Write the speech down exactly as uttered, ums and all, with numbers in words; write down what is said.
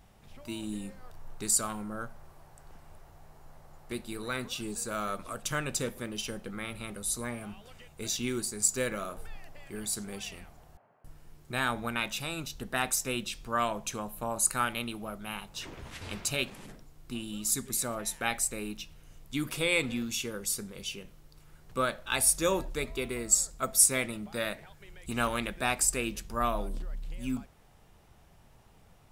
the Disarmer. Becky Lynch's uh, alternative finisher, the Manhandle Slam, is used instead of your submission. Now, when I change the Backstage Brawl to a Falls Count Anywhere match and take the superstars backstage, you can use your submission. But I still think it is upsetting that, you know, in the Backstage Brawl, you